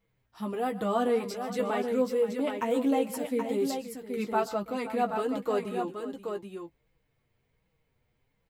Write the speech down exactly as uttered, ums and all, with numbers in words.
हमरा डर अछि जे माइक्रोवेवमे आगि लागि सकैत अछि। कृपा क के एकरा बंद क दियौ।